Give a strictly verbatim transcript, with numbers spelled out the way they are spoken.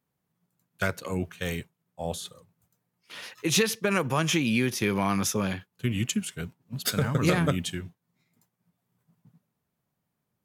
that's okay also. It's just been a bunch of YouTube, honestly. Dude, YouTube's good. Let's spend hours yeah. on YouTube.